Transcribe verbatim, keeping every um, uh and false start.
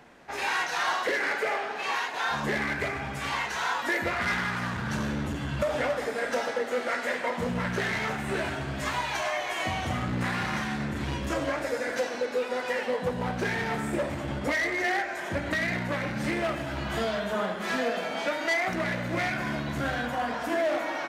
The man right here. The man right where? Man right here.